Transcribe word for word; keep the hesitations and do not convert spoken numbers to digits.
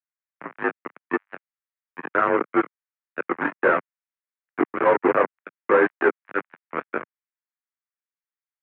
analysis and a recap. So we also have insight and information.